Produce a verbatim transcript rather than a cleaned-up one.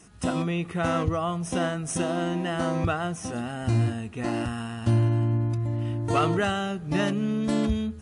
ถ้ามีข่าวร้องสรรเสริญนามมาสการความรักนั้น